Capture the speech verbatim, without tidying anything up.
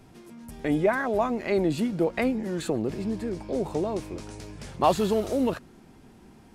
Een jaar lang energie door één uur zon, dat is natuurlijk ongelooflijk. Maar als de zon ondergaat...